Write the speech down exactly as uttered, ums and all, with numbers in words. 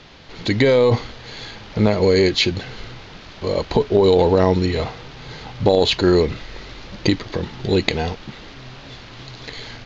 to go, and that way it should uh, put oil around the uh, ball screw and keep it from leaking out.